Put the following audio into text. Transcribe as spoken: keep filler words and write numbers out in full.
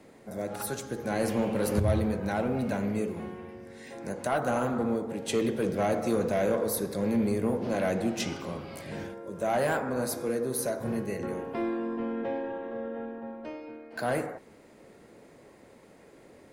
dva tisoč petnajst bomo praznovali Mednarodni dan miru. Na ta dan bomo pričeli predvajati oddajo o svetovnem miru na Radiu Čiko. Oddaja bo na sporedu vsako nedeljo. Kaj?